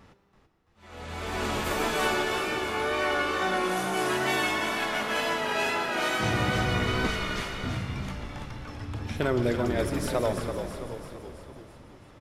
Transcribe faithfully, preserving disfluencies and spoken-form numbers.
شنوندگان عزیز سلام.